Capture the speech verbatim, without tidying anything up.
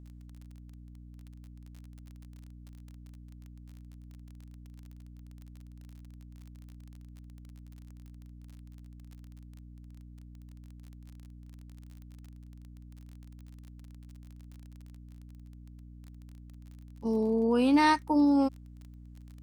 โอ๊ยน่ากลัว